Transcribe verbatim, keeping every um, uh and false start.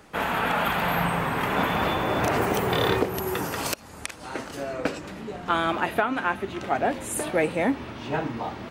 Um, I found the Affigy products right here.